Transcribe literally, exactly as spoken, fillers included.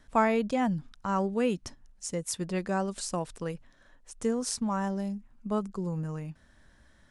Fire again. I'll wait, said Svidrigailov softly, still smiling, but gloomily.